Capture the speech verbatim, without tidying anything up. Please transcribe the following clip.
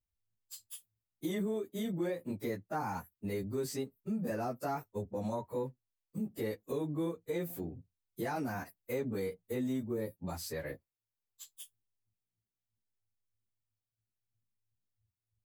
Ihu igwe nke taa na-egosi mbelata okpomọkụ nke ogo efu yana egbe eluigwe gbasịrị.